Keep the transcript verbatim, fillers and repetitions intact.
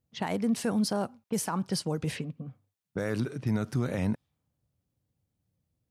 entscheidend für unser gesamtes Wohlbefinden. Weil die Natur ein